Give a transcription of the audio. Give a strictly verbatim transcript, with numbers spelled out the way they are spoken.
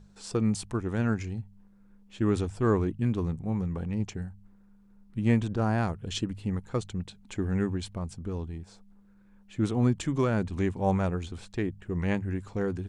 sudden spurt of energy, she was a thoroughly indolent woman by nature, began to die out as she became accustomed to her new responsibilities. She was only too glad to leave all matters of state to a man who declared that